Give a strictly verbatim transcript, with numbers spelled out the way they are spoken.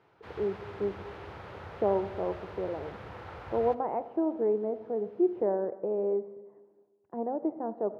is just so, so fulfilling. But what my actual dream is for the future is, I know this sounds so